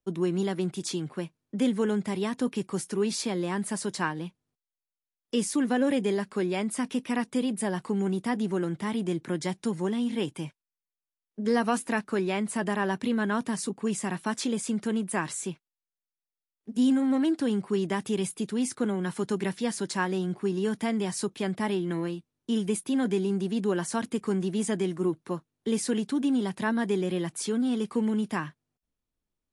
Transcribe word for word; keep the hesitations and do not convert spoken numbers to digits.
duemilaventicinque, del volontariato che costruisce alleanza sociale e sul valore dell'accoglienza che caratterizza la comunità di volontari del progetto Vola in Rete. La vostra accoglienza darà la prima nota su cui sarà facile sintonizzarsi. In un momento in cui i dati restituiscono una fotografia sociale in cui l'io tende a soppiantare il noi, il destino dell'individuo, la sorte condivisa del gruppo, le solitudini, la trama delle relazioni e le comunità.